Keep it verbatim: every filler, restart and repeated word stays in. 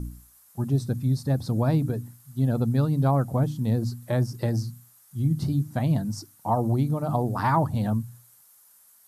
we're just a few steps away. But, you know, the million-dollar question is, as as U T fans, are we going to allow him